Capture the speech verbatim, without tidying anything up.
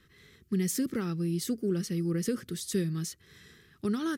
mõne sõbra või sugulase juures õhtust söömas, on alati